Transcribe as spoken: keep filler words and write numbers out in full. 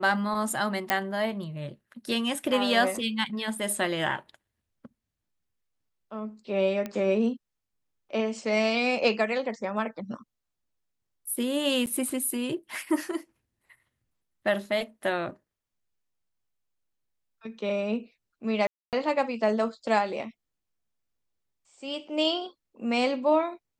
Vamos aumentando de nivel. ¿Quién A escribió ver, Cien años de soledad? ok, ok. Ese es Gabriel García Márquez, ¿no? Sí, sí, sí, sí. Perfecto. Ok. Mira, ¿cuál es la capital de Australia? Sydney, Melbourne,